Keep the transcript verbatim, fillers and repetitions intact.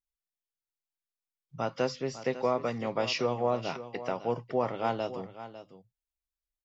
Bataz bestekoa baino baxuagoa da, eta gorpu argala du.